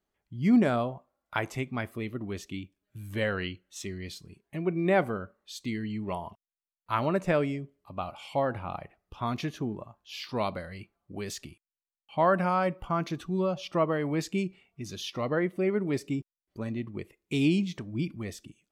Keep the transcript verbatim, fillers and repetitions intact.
You know I take my flavored whiskey very seriously and would never steer you wrong. I want to tell you about Hardhide Ponchatoula Strawberry Whiskey. Hardhide Ponchatoula Strawberry Whiskey is a strawberry flavored whiskey blended with aged wheat whiskey,